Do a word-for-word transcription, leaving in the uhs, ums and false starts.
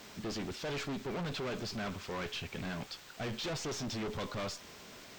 busy with Fetish Week, but wanted to write this now before I chicken out. I've just listened to your podcast,